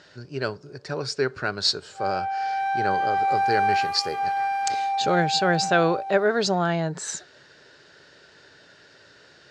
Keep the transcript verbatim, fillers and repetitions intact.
You know, tell us their premise of, uh, you know, of, of their mission statement. Sure, sure. So at Rivers Alliance,